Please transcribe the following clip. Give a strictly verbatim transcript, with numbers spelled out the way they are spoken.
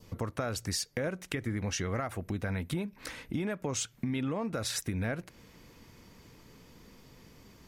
ρεπορτάζ της ΕΡΤ και τη δημοσιογράφου που ήταν εκεί είναι πως μιλώντας στην ΕΡΤ